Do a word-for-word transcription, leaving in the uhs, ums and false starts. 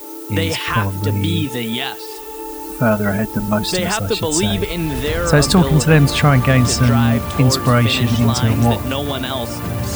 They have to be the yes. Further ahead than most they of us, have to believe say. in their So it's talking to them to try and gain some inspiration into what no one else